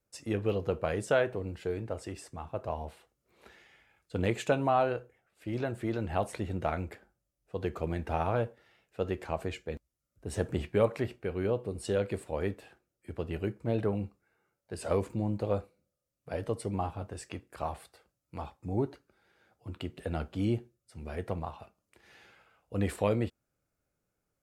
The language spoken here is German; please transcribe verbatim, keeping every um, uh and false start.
dass ihr wieder dabei seid und schön, dass ich es machen darf. Zunächst einmal vielen, vielen herzlichen Dank für die Kommentare, für die Kaffeespende. Das hat mich wirklich berührt und sehr gefreut über die Rückmeldung, das Aufmuntern, weiterzumachen. Das gibt Kraft, macht Mut und gibt Energie zum Weitermachen. Und ich freue mich